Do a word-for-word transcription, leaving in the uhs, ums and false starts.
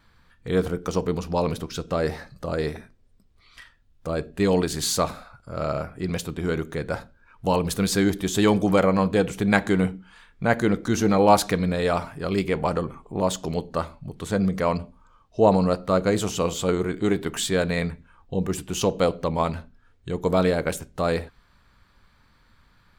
elektroniikkasopimusvalmistuksessa tai, tai, tai teollisissa ää, investointihyödykkeitä valmistamisessa yhtiössä jonkun verran on tietysti näkynyt, näkynyt kysynnän laskeminen ja, ja liikevaihdon lasku, mutta, mutta sen, mikä on huomannut, että aika isossa osassa yrityksiä niin on pystytty sopeuttamaan joko väliaikaisesti tai